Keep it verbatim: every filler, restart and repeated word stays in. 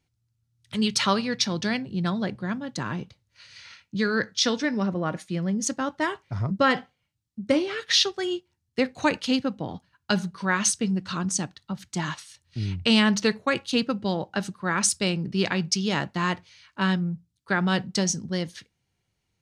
and you tell your children, you know, like grandma died, your children will have a lot of feelings about that, uh-huh. but they actually, they're quite capable of grasping the concept of death. Mm. And they're quite capable of grasping the idea that um, grandma doesn't live